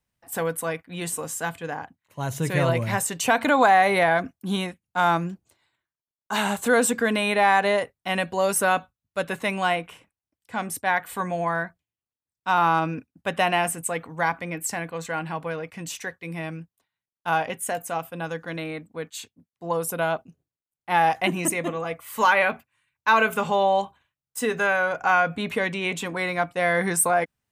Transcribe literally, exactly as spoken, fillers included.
So it's like useless after that. Classic. So he like has to chuck it away. Yeah. He um uh, throws a grenade at it and it blows up, but the thing like comes back for more. Um, but then as it's like wrapping its tentacles around Hellboy, like constricting him, uh, it sets off another grenade, which blows it up. Uh, and he's able to like fly up out of the hole to the uh, B P R D agent waiting up there, who's like,